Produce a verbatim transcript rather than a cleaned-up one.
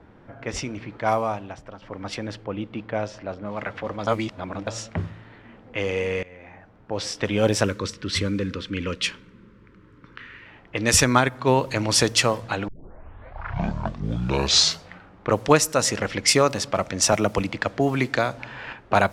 qué significaban las transformaciones políticas, las nuevas reformas eh, posteriores a la Constitución del dos mil ocho. En ese marco hemos hecho algunas propuestas y reflexiones para pensar la política pública, para